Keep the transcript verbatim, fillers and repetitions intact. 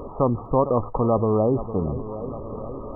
some sort of collaboration.